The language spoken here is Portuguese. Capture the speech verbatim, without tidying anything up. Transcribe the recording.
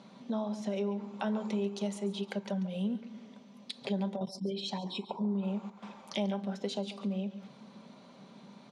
Nossa, eu anotei aqui essa dica também, que eu não posso deixar de comer. É, não posso deixar de comer